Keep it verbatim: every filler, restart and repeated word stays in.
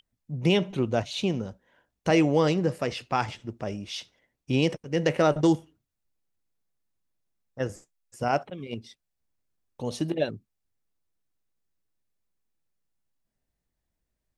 dentro da China, Taiwan ainda faz parte do país. E entra dentro daquela doutrina. Exatamente. Considerando.